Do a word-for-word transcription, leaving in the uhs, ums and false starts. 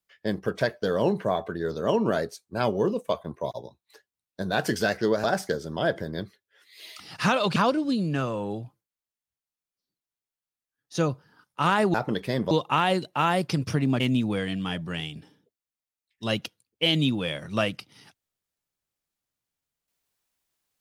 and protect their own property or their own rights, now we're the fucking problem. And that's exactly what Alaska is, in my opinion. How, how do we know? So I happened to Caneville. Well, I, I can pretty much anywhere in my brain, like anywhere, like